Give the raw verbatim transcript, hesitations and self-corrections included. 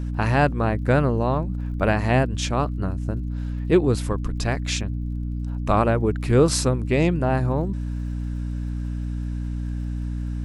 I had my gun along, but I hadn't shot nothing. It was for protection. Thought I would kill some game nigh home.